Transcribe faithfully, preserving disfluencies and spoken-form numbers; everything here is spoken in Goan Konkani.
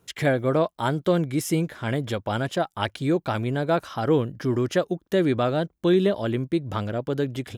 खेळगडो आंतोन गीसिंक हाणें जपानाच्या आकियो कामिनागाक हारोवन जुडोच्या उक्त्या विभागांत पयलें ऑलिंपिक भांगरा पदक जिखलें.